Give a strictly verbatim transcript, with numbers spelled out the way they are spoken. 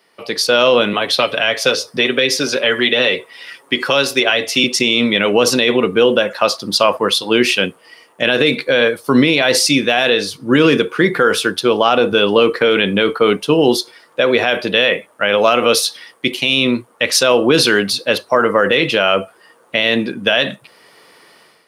Excel and Microsoft Access databases every day because the I T team, you know, wasn't able to build that custom software solution. And I think uh, for me, I see that as really the precursor to a lot of the low code and no code tools that we have today, right? A lot of us became Excel wizards as part of our day job, and that